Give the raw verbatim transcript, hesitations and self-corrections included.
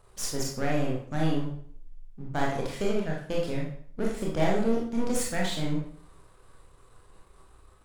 Swiss gray and plain, but it fitted her figure with fidelity and discretion.